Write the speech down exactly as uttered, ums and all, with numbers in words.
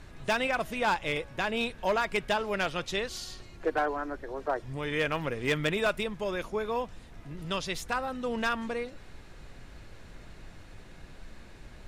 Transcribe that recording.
Dani García. Eh, Dani, hola, ¿qué tal? Buenas noches. ¿Qué tal? Buenas noches, ¿cómo estáis? Muy bien, hombre. Bienvenido a Tiempo de Juego. Nos está dando un hambre.